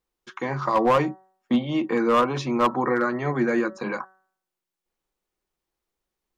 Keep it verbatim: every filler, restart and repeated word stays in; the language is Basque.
daitezke Hawaii, Fiji edo are Singapurreraino bidaiatzera.